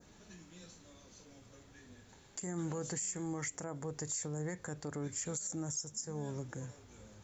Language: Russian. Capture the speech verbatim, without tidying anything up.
кем в будущем может работать человек который учился на социолога